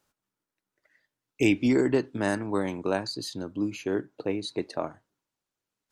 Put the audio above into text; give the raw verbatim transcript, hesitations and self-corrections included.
A bearded man wearing glasses and a blue shirt plays guitar.